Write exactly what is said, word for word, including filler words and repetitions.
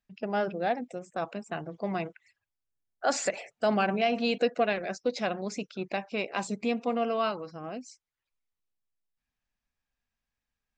hay que madrugar, entonces estaba pensando como en, no sé, tomarme alguito y ponerme a escuchar musiquita que hace tiempo no lo hago, ¿sabes?